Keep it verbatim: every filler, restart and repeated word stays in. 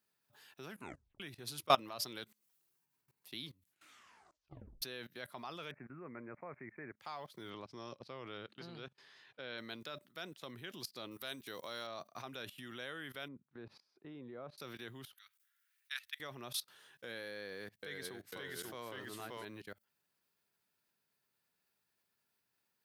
Jeg synes bare, den var sådan lidt fin. Så jeg kom aldrig rigtig videre, men jeg tror, jeg fik set et par afsnit eller sådan noget, og så var det ligesom mm. det. Uh, men der vandt Tom Hiddleston, vandt jo, og jeg, ham der Hugh Laurie vandt vist egentlig også, så vidt jeg husker. Ja, det gjorde hun også. Uh, begge to for, for, for, for The Night Manager.